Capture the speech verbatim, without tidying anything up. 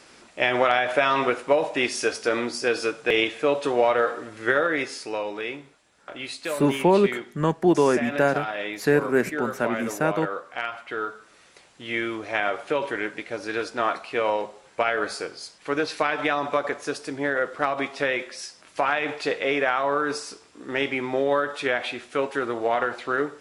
And what I found with both these systems is that they filter water very slowly. Suffolk no pudo evitar ser responsabilizado you have filtered it because it does not kill viruses. For this five gallon bucket system here, it probably takes five to eight hours, maybe more, to actually filter the water through.